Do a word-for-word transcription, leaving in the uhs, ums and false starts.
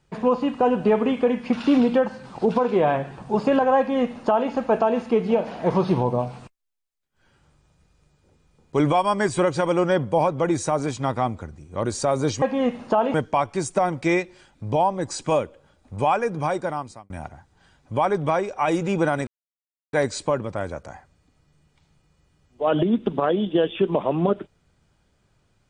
Explosive का जो debris करीब पचास मीटर ऊपर गया है, उससे लग रहा है कि चालीस से पैंतालीस केजी एक्सप्लोसिव होगा। पुलवामा में सुरक्षा बलों ने बहुत बड़ी साजिश नाकाम कर दी और इस साजिश में, में पाकिस्तान के बॉम्ब एक्सपर्ट वालिद भाई का नाम सामने आ रहा है। वालिद भाई आईईडी बनाने का एक्सपर्ट बताया जाता है। वालिद भाई जैश ए मोहम्मद